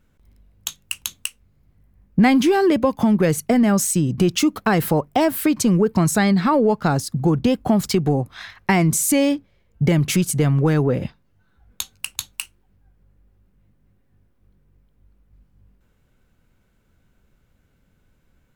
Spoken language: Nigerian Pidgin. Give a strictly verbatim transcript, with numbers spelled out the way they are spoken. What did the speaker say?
Nigerian Labour Congress N L C dey chook eye for everything wey concern how workers go dey comfortable and say dem treat them well well.